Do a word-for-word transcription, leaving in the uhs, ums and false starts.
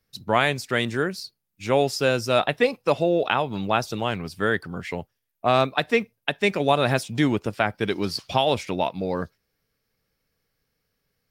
Brian Strangers. Joel says, uh, I think the whole album, Last in Line, was very commercial. Um, I think I think a lot of that has to do with the fact that it was polished a lot more.